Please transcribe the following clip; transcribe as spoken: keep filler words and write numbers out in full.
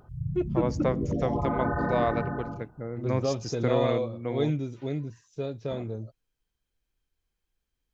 خلاص. طب طب تم القضاء على رجولتك. نوتس بالظبط، اللي تسترون هو النمو. ويندوز ويندوز ساوند